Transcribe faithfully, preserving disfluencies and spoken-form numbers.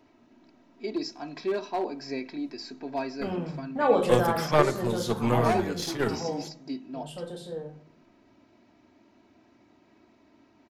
It is unclear how exactly the supervisor would fund. But the Chronicles of Narnia series did not.